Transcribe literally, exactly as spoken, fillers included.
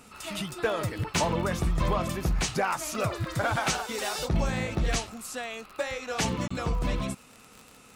Keep thuggin', all the rest of you busters, die slow. Get out the way, yo, Hussein Fatal, you know, niggas.